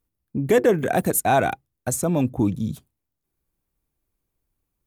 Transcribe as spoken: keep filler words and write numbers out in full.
Gadar da aka tsara a saman kogi.